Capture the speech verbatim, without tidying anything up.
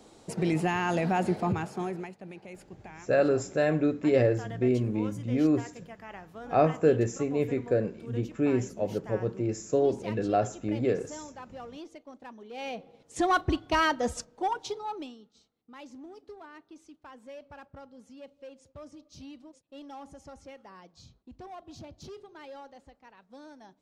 levar as informações, mas também quer escutar. Seller stamp duty has been reduced after the significant decrease of the properties sold in the last few years. Da violência contra a mulher são aplicadas continuamente, mas muito há que se fazer para produzir efeitos positivos em nossa sociedade. Então, o objetivo maior dessa caravana